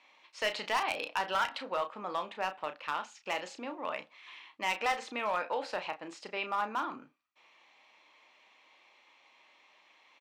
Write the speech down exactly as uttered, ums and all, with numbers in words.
So today I'd like to welcome along to our podcast Gladys Milroy. Now Gladys Milroy also happens to be my mum.